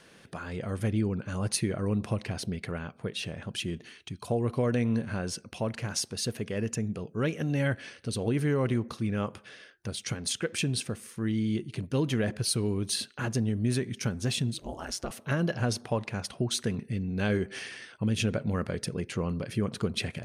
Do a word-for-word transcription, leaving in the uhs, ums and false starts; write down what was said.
by our very own Alitu, our own podcast maker app, which uh, helps you do call recording, has podcast-specific editing built right in there, does all of your audio cleanup, does transcriptions for free. You can build your episodes, adds in your music, transitions, all that stuff. And it has podcast hosting in now. I'll mention a bit more about it later on, but if you want to go and check it out,